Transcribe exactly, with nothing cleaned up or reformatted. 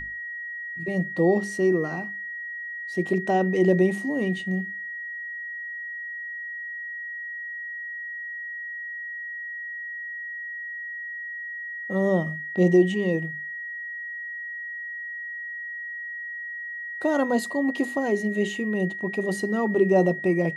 Inventor, sei lá. Sei que ele tá, ele é bem influente, né? Ah, perdeu dinheiro. Cara, mas como que faz investimento? Porque você não é obrigado a pegar